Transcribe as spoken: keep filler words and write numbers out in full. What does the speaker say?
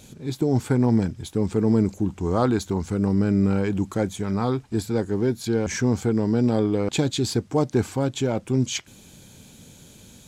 Este un fenomen. Este un fenomen cultural, este un fenomen educațional, este, dacă vreți, și un fenomen al ceea ce se poate face atunci